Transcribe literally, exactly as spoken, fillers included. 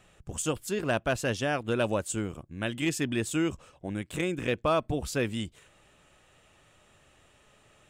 pour sortir la passagère de la voiture. Malgré ses blessures, on ne craindrait pas pour sa vie.